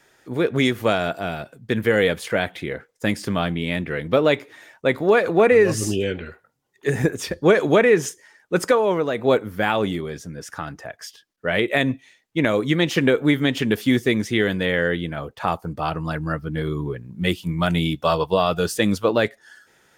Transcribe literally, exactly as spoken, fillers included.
We've uh, uh, been very abstract here, thanks to my meandering. But like, like what what is meander? what what is? Let's go over like what value is in this context, right? And you know, you mentioned we've mentioned a few things here and there, you know, top and bottom line revenue and making money, blah blah blah, those things. But like,